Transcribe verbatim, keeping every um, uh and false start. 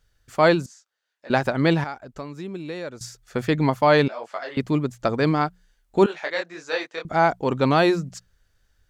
فايلز اللي هتعملها، تنظيم اللايرز في فيجما فايل او في اي تول بتستخدمها، كل الحاجات دي ازاي تبقى organized